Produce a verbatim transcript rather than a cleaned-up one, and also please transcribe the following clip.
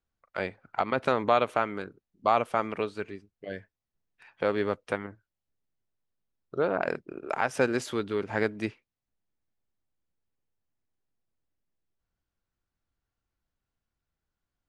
ايوه عامة أنا بعرف اعمل بعرف اعمل رز الريزو ايوه. لو بيبقى بتعمل لا، العسل الاسود والحاجات دي.